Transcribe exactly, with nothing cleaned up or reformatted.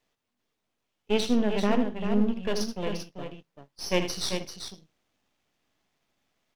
És una gran i única esclerita, sense subdivisió.